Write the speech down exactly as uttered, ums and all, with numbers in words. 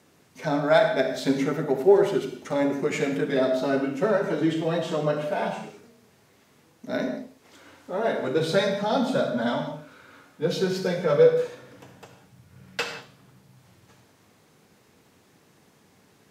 counteract that centrifugal force that's trying to push him to the outside of the turn because he's going so much faster. Right? All right, with the same concept now, let's just think of it